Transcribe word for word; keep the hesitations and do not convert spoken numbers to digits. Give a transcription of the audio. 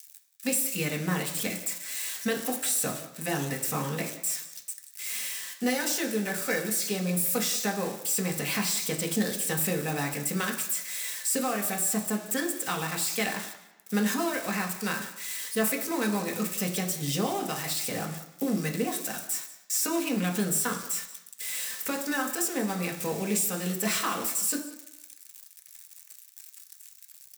Visst är det märkligt, men också väldigt vanligt. När jag tjugohundrasju skrev min första bok som heter Härskarteknik, den fula vägen till makt, så var det för att sätta dit alla härskare. Men hör och häpna, jag fick många gånger upptäcka att jag var härskaren, omedvetet. Så himla pinsamt. På ett möte som jag var med på och lyssnade lite halvt så